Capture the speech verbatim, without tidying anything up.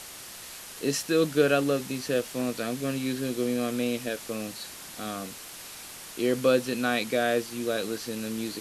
it's still good. I love these headphones. I'm going to use them. Going to be my main headphones. Um, earbuds at night, guys. You like listening to music